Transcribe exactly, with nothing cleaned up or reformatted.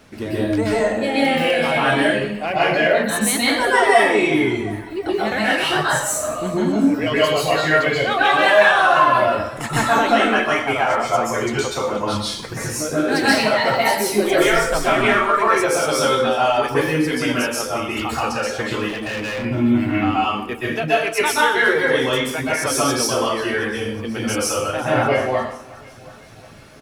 Again. Again. Hi there. Hi there. Samantha. Hey. We got better shots. Mm-hmm. We almost lost your vision. No, no, no. I like, like the hour shots that we just took at lunch. We are recording this episode uh, within fifteen minutes of the contest officially ending. Mm-hmm. Um, it, it, that, it's it's not very, very late. The sun is still up here in, in Minnesota. Way warm.